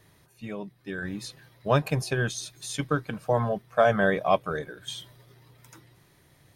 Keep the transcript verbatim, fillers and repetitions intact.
Field theories, one considers superconformal primary operators.